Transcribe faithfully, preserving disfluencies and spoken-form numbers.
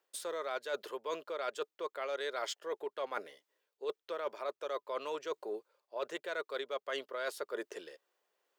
କଂସର ରାଜା ଧ୍ରୁବଙ୍କ ରାଜତ୍ୱ କାଳରେ ରାଷ୍ଟ୍ରକୂଟମାନେ ଉତ୍ତର ଭାରତର କନୌଜକୁ ଅଧିକାର କରିବା ପାଇଁ ପ୍ରୟାସ କରିଥିଲେ।